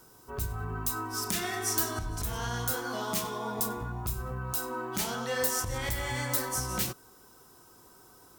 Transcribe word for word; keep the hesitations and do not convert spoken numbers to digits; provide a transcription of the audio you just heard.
Spend some time alone, understand.